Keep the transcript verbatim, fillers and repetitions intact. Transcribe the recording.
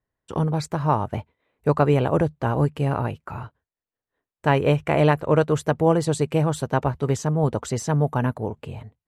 on vasta haave, joka vielä odottaa oikeaa aikaa. Tai ehkä elät odotusta puolisosi kehossa tapahtuvissa muutoksissa mukana kulkien.